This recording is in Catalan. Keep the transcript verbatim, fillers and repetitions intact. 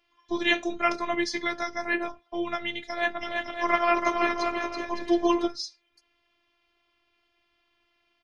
Podríem comprar-te una bicicleta de carrera o una mini cadena o regalar-te un viatge com tu vulguis.